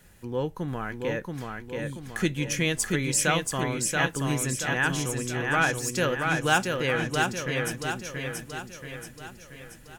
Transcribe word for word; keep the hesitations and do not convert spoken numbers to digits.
Local market. Local market. Could you transfer your cell phone at Belize International when you arrived? Still, if you left there, you left there.